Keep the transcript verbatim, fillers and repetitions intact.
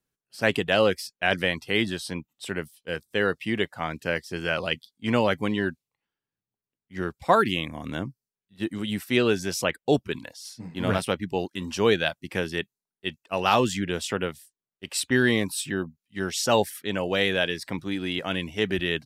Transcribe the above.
psychedelics advantageous in sort of a therapeutic context is that, like, you know, like when you're you're partying on them, what you feel is this like openness, you know, right. That's why people enjoy that, because it it allows you to sort of experience your yourself in a way that is completely uninhibited